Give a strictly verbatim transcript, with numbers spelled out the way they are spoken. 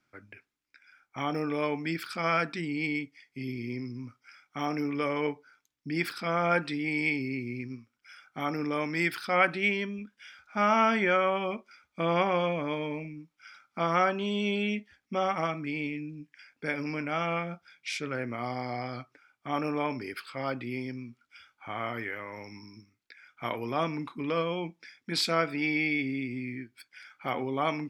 אנו לא מפחדים, אנו לא מפחדים, אנו לא מפחדים היום. אני מאמין באמונה שלמה, אנו לא מפחדים היום. העולם כולו מסביב, העולם